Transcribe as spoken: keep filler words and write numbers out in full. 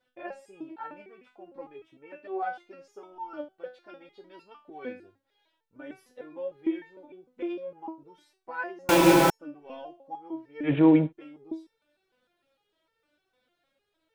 É assim, a nível de comprometimento, eu acho que eles são praticamente a mesma coisa. Mas eu não vejo o empenho dos pais na rede estadual como eu vejo o empenho dos